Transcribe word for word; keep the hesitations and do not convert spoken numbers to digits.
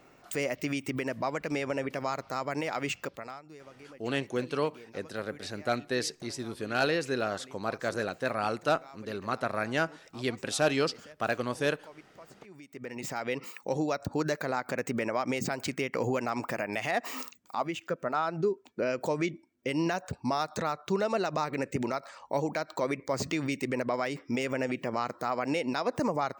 Un encuentro entre representantes institucionales de las comarcas de la Terra Alta, del Matarraña y empresarios para conocer COVID එන්නත් මාත්‍රා තුනම ලබාගෙන තිබුණත් ඔහුටත් Covid positive වී තිබෙන බවයි මේ වන විට වාර්තා වන්නේ. නවතම වාර්තා